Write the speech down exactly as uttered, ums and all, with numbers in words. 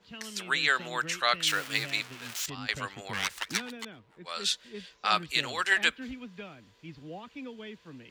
three or more trucks, or it may have even been five or more. No, no, no. Was it's, it's um, in order to after he was done, he's walking away from me.